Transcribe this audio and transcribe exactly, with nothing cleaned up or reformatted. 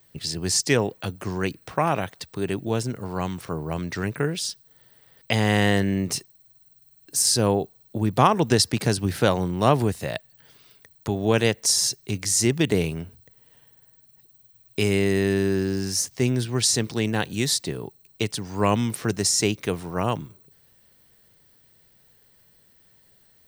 because it was still a great product, but it wasn't a rum for rum drinkers. And so we bottled this because we fell in love with it. But what it's exhibiting is things we're simply not used to. It's rum for the sake of rum.